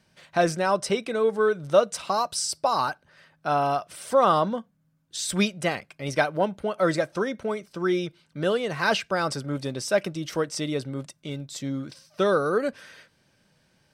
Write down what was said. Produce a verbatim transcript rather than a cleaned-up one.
has now taken over the top spot uh, from Sweet Dank, and he's got one point, or he's got three point three million. Hash Browns has moved into second. Detroit City has moved into third.